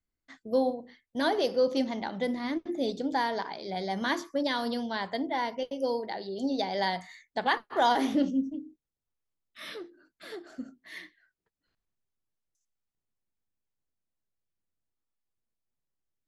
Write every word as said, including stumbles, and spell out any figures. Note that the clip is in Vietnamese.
gu nói về gu phim hành động trinh thám thì chúng ta lại lại lại match với nhau, nhưng mà tính ra cái gu đạo diễn như vậy là độc đắc rồi.